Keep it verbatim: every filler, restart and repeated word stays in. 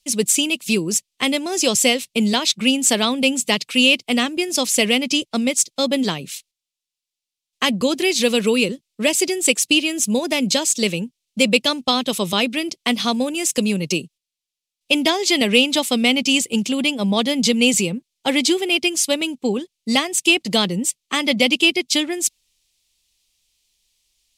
with scenic views and immerse yourself in lush green surroundings that create an ambience of serenity amidst urban life. At Godrej River Royal, residents experience more than just living, they become part of a vibrant and harmonious community. Indulge in a range of amenities including a modern gymnasium, a rejuvenating swimming pool, landscaped gardens, and a dedicated children's